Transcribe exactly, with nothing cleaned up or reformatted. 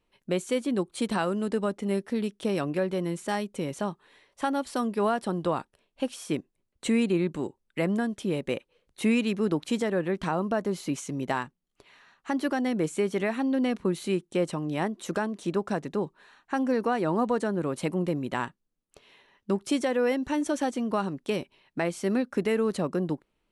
메시지 녹취 다운로드 버튼을 클릭해 연결되는 사이트에서 산업선교와 전도학, 핵심, 주일 일부, 렘넌트 예배, 주일 이 부 녹취 자료를 다운받을 수 있습니다. 한 주간의 메시지를 한눈에 볼 수 있게 정리한 주간 기도카드도 한글과 영어 버전으로 제공됩니다. 녹취 자료엔 판서 사진과 함께 말씀을 그대로 적은 녹